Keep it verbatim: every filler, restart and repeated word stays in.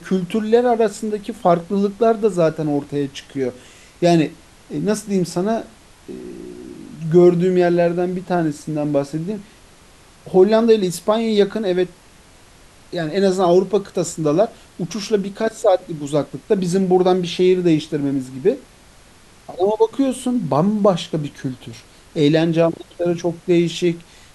kültürler arasındaki farklılıklar da zaten ortaya çıkıyor. Yani e, nasıl diyeyim sana, e, gördüğüm yerlerden bir tanesinden bahsedeyim. Hollanda ile İspanya'ya yakın, evet, yani en azından Avrupa kıtasındalar. Uçuşla birkaç saatlik uzaklıkta, bizim buradan bir şehir değiştirmemiz gibi. Ama bakıyorsun bambaşka bir kültür. Eğlence anlayışları çok değişik.